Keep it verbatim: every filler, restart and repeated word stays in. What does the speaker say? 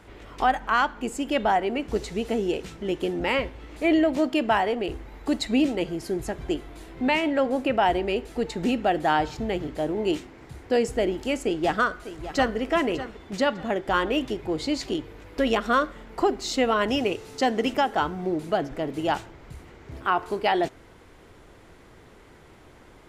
और आप किसी के बारे में कुछ भी कहिए, लेकिन मैं इन लोगों के बारे में कुछ भी नहीं सुन सकती। मैं इन लोगों के बारे में कुछ भी बर्दाश्त नहीं करूँगी। तो इस तरीके से यहाँ चंद्रिका ने जब भड़काने की कोशिश की तो यहाँ खुद शिवानी ने चंद्रिका का मुंह बंद कर दिया। आपको क्या लगता है?